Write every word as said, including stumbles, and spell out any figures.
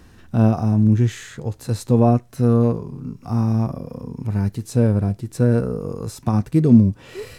a můžeš odcestovat a vrátit se, vrátit se zpátky domů.